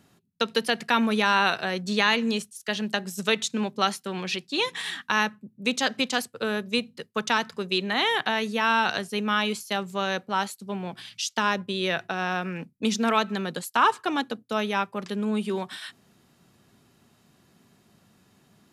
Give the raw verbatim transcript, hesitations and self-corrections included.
Тобто це така моя діяльність, скажімо так, в звичному пластовому житті. Під час, від початку війни я займаюся в пластовому штабі міжнародними доставками, тобто я координую